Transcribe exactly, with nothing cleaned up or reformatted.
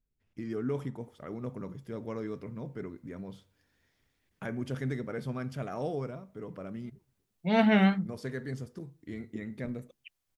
ideológicos, algunos con los que estoy de acuerdo y otros no, pero digamos, hay mucha gente que para eso mancha la obra, pero para mí, Ujú. no sé qué piensas tú y en, y en qué andas.